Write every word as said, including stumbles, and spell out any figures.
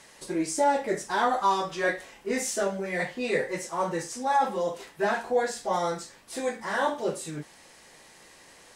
three seconds, our object is somewhere here. It's on this level that corresponds to an amplitude.